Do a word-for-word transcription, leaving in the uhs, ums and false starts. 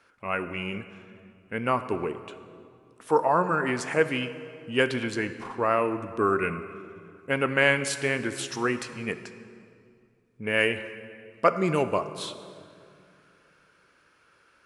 I ween, and not the weight. For armor is heavy, yet it is a proud burden, and a man standeth straight in it. Nay, but me no buts.